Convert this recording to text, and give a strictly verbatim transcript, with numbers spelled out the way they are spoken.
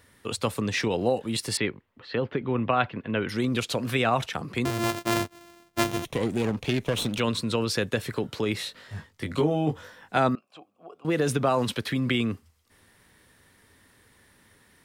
sort of stuff on the show a lot. We used to say Celtic going back, and, and now it's Rangers turning V R champion. Got out there on paper. St Johnstone's obviously a difficult place yeah. to go. Um, so where is the balance between being